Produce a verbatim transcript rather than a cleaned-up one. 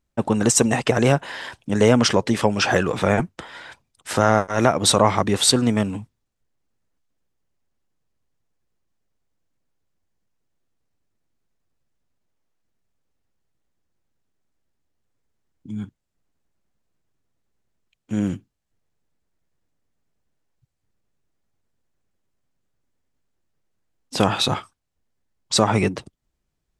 كنا لسه بنحكي عليها، اللي هي مش لطيفة ومش حلوة، فاهم؟ فلا بصراحة بيفصلني منه. مم. مم. صح صح. صح جدا.